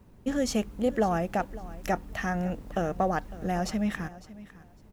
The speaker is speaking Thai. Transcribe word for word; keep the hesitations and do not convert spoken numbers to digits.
นี่คือเช็คเรียบร้อยกับกับทางเอ่อประวัติแล้วใช่ไหมคะ